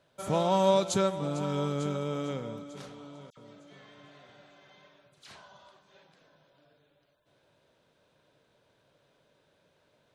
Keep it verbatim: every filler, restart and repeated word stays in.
Fatıma